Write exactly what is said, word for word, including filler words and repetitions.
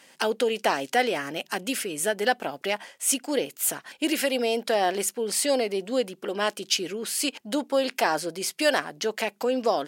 autorità italiane a difesa della propria sicurezza. Il riferimento è all'espulsione dei due diplomatici russi dopo il caso di spionaggio che ha coinvolto